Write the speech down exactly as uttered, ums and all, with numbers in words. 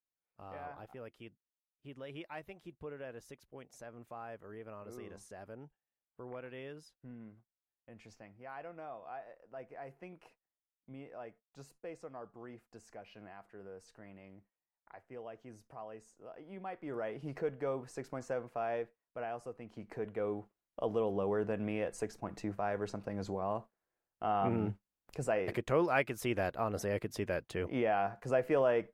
Uh, yeah. I feel like he'd he'd lay. He, I think he'd put it at a six point seven five, or even honestly Ooh. at a seven for what it is. Hmm. Interesting. Yeah, I don't know. I like. I think me like just based on our brief discussion after the screening, I feel like he's probably. You might be right. He could go six point seven five, but I also think he could go a little lower than me at six point two five or something as well. Um, because mm. I, I could totally, I could see that. Honestly, I could see that too. Yeah, because I feel like